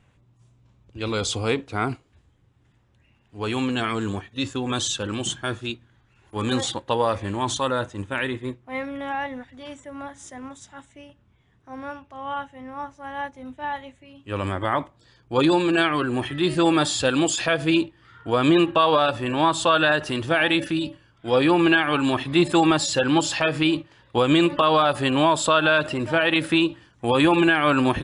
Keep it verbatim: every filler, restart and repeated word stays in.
يلا يا صهيب تعال. ويمنع المحدث مس المصحف ومن طواف وصلاة فاعرفي. ويمنع المحدث مس المصحف ومن طواف وصلاة فاعرفي. يلا مع بعض. ويمنع المحدث مس المصحف ومن طواف وصلاة فاعرفي. ويمنع المحدث مس المصحف ومن طواف وصلاة فاعرفي. ويمنع المحدث